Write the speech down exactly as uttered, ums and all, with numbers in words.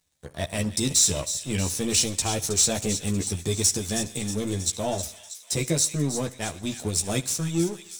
and did so, you know, finishing tied for second in the biggest event in women's golf. Take us through what that week was like for you